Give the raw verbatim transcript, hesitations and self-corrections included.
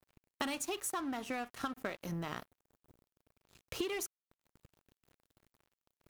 and I take some measure of comfort in that. Peter's